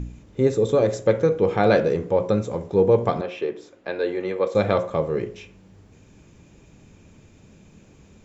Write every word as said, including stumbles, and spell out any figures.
He is also expected to highlight the importance of global partnerships and the universal health coverage.